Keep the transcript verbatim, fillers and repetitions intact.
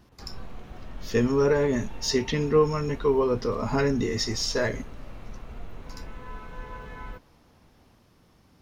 ފެންވަރައިގެން ސިޓިންގ ރޫމަށް ނިކުތްވަގުތު އަހަރެން ދިޔަ ސިއްސައިގެން